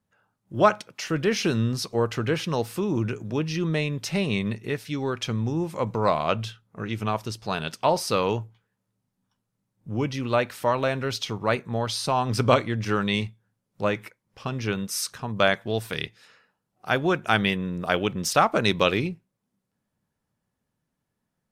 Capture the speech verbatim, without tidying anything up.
What traditions or traditional food would you maintain if you were to move abroad, or even off this planet? Also, would you like Farlanders to write more songs about your journey, like Pungent's Comeback Wolfie? I would, I mean, I wouldn't stop anybody.